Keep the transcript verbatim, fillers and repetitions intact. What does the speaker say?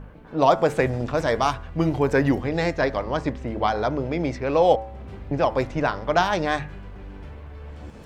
ร้อยเปอร์เซ็นต์มึงเข้าใจปะมึงควรจะอยู่ให้แน่ใจก่อนว่าสิบสี่วันแล้วมึงไม่มีเชื้อโรคมึงจะออกไปทีหลังก็ได้ไง